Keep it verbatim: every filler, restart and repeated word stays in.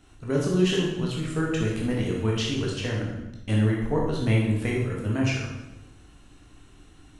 The resolution was referred to a committee of which he was chairman, and a report was made in favor of the measure.